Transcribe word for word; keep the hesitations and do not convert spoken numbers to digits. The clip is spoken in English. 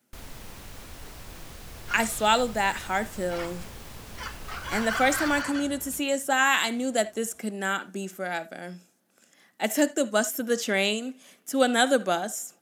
I swallowed that hard pill. And the first time I commuted to C S I, I knew that this could not be forever. I took the bus to the train, to another bus,